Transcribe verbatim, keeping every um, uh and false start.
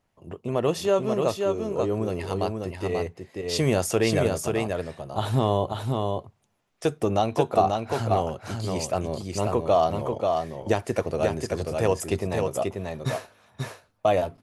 ろ今ロシア文学を読むのにハマってて、趣味はそれになるのかな。あの、あの、ちょっと何個か、何個か、あの、行き来した、あの、何個か、何個か、あの、やってたことがあるんですけど、手をつけてないのが、いっぱいあって。